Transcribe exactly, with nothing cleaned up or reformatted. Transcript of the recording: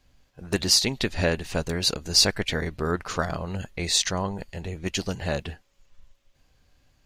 The distinctive head feathers of the secretary bird crown a strong and a vigilant head.